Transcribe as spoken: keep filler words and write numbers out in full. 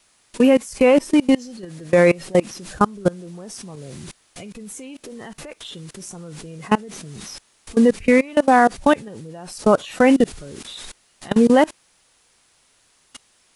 We had scarcely visited the various lakes of Cumberland and Westmoreland, and conceived an affection for some of the inhabitants, when the period of our appointment with our Scotch friend approached, and we left